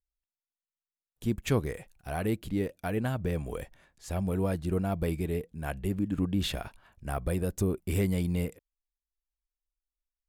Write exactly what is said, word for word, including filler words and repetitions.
Kipchoge ararĩkirie arĩ namba ĩmwe, Samuel Wanjiru namba igĩrĩ na David Rudisha namba ithatũ ihenya-inĩ